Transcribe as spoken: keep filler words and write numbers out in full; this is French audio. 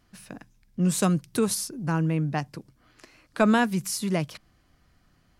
Nous sommes tous dans le même bateau. Comment vis-tu la crise?